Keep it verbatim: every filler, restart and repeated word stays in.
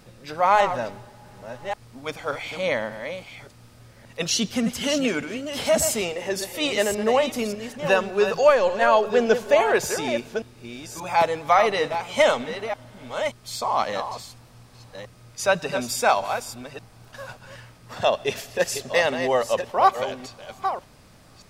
dry them with her hair. And she continued kissing his feet and anointing them with oil. Now, when the Pharisee who had invited him saw it, he said to himself, well, if this man were a prophet,